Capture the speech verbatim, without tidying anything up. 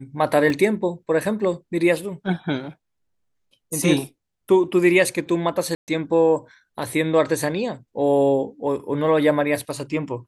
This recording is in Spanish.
Matar el tiempo, por ejemplo, dirías tú. Ujú. Entonces, Sí. ¿tú, tú dirías que tú matas el tiempo haciendo artesanía o, o- o no lo llamarías pasatiempo?